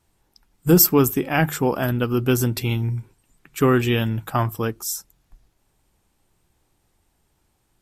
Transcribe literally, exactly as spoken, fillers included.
This was the actual end of the Byzantine-Georgian conflicts.